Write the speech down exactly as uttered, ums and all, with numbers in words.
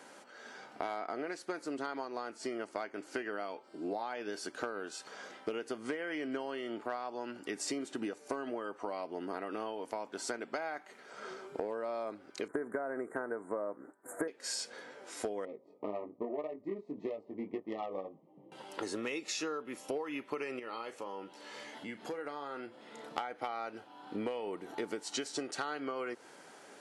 Uh, I'm going to spend some time online seeing if I can figure out why this occurs, but it's a very annoying problem. It seems to be a firmware problem. I don't know if I'll have to send it back or uh, if they've got any kind of uh, fix for it. Uh, but what I do suggest if you get the iLove is make sure before you put in your iPhone, you put it on iPod mode. If it's just in time mode,